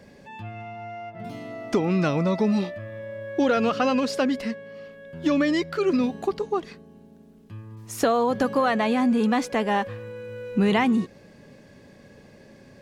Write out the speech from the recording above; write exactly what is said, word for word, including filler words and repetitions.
どんな女子もオラの鼻の下見て嫁に来るのを断れ。そう男は悩んでいましたが、村に